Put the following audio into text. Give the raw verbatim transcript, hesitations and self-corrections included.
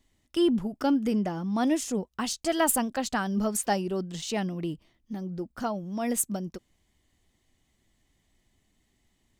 ಈ ಭೂಕಂಪ್ದಿಂದ ಮನುಷ್ರು ಅಷ್ಟೆಲ್ಲ ಸಂಕಷ್ಟ ಅನುಭವ್ಸ್ತಾ ಇರೋ ದೃಶ್ಯ ನೋಡಿ ನಂಗ್ ದುಃಖ ಉಮ್ಮಳ್ಸ್‌ಬಂತು.